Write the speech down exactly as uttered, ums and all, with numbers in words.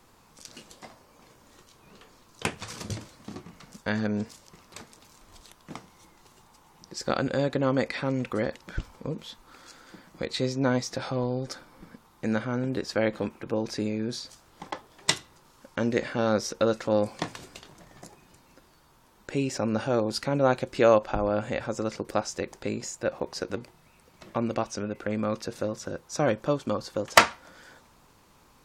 Um, it's got an ergonomic hand grip, oops, which is nice to hold in the hand. It's very comfortable to use, and it has a little piece on the hose, kind of like a Pure Power. It has a little plastic piece that hooks at the on the bottom of the pre-motor filter, sorry, post-motor filter.